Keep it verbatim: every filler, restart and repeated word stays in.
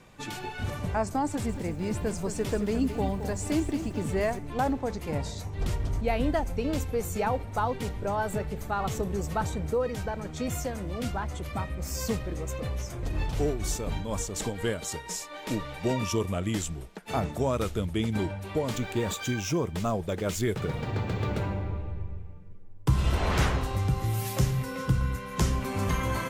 As nossas entrevistas você também encontra sempre que quiser lá no podcast. E ainda tem o especial Pauta e Prosa, que fala sobre os bastidores da notícia num bate-papo super gostoso. Ouça nossas conversas. O bom jornalismo, agora também no podcast Jornal da Gazeta.